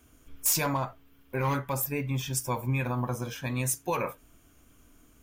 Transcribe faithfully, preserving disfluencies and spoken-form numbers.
Тема «Роль посредничества в мирном разрешении споров».